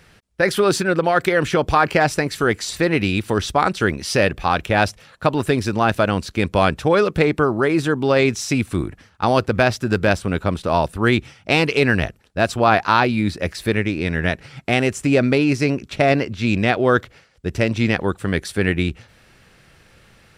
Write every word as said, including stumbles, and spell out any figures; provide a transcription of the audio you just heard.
Thanks for listening to the Mark Arum Show podcast. Thanks for Xfinity for sponsoring said podcast. A couple of things in life I don't skimp on. Toilet paper, razor blades, seafood. I want the best of the best when it comes to all three. And internet. That's why I use Xfinity Internet. And it's the amazing ten G network. The ten G network from Xfinity.